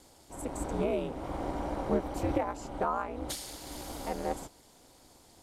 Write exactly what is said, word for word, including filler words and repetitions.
sixty-eight with two dash nine and this